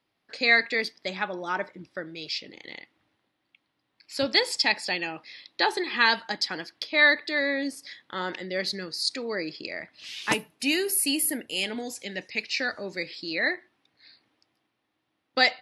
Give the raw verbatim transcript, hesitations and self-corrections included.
characters, but they have a lot of information in it. So this text, I know, doesn't have a ton of characters, um, and there's no story here. I do see some animals in the picture over here, but